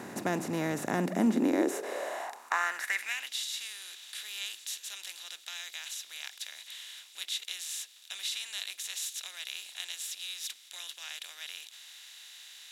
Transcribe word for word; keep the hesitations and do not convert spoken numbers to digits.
mountaineers and engineers. And they've managed to create something called a biogas reactor, which is a machine that exists already and is used worldwide already.